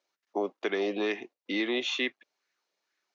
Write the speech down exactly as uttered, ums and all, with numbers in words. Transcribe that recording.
o trailer Iron Ship